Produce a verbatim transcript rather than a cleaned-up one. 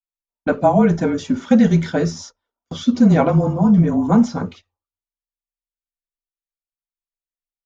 La parole est à Monsieur Frédéric Reiss, pour soutenir l'amendement numéro vingt-cinq.